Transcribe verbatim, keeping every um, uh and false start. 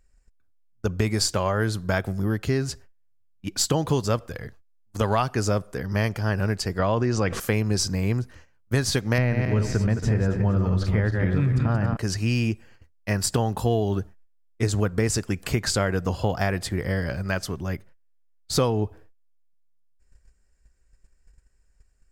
the biggest stars back when we were kids, Stone Cold's up there. The Rock is up there. Mankind, Undertaker, all these like famous names. Vince McMahon was cemented as one of those characters at the time because he and Stone Cold is what basically kickstarted the whole Attitude Era. And that's what like, so